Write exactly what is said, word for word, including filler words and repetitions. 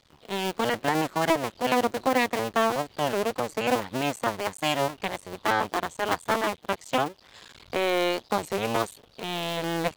Eh, con el plan Mejora, la Escuela Agropecuaria de treinta de agosto logró conseguir las mesas de acero que necesitaban para hacer la zona de extracción. Eh, conseguimos el